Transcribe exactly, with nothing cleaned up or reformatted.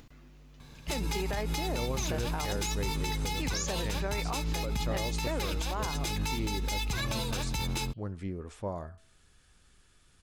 Indeed I did, no one said Howard. You've said it very often, but Charles and very loud. Indeed, a king person when viewed afar.